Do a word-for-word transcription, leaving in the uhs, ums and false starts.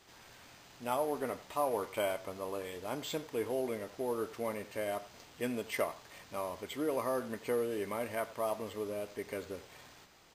Now we're going to power tap in the lathe. I'm simply holding a quarter twenty tap in the chuck. Now if it's real hard material, you might have problems with that because the